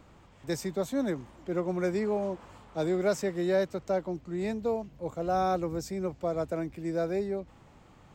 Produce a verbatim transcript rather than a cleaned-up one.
de situaciones, pero como les digo, a Dios gracias que ya esto está concluyendo, ojalá los vecinos, para tranquilidad de ellos,